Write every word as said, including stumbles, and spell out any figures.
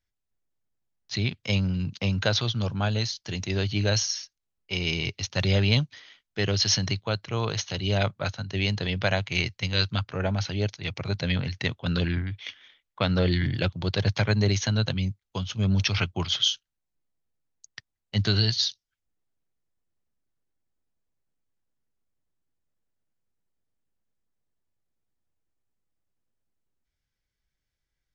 ¿sí? En, en casos normales, treinta y dos gigas eh, estaría bien, pero sesenta y cuatro estaría bastante bien también para que tengas más programas abiertos y aparte también el te- cuando el, cuando el- la computadora está renderizando también consume muchos recursos. Entonces,